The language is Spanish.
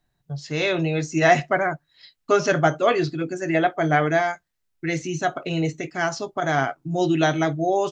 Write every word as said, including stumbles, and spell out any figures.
no sé, universidades para conservatorios, creo que sería la palabra precisa pa- en este caso para modular la voz